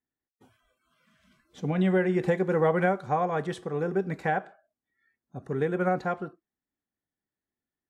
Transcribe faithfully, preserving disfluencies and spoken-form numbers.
So when you're ready, you take a bit of rubbing alcohol. I just put a little bit in the cap. I put a little bit on top of